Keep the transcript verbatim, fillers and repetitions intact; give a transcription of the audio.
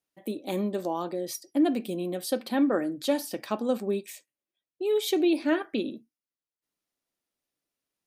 At the end of August and the beginning of September in just a couple of weeks, you should be happy.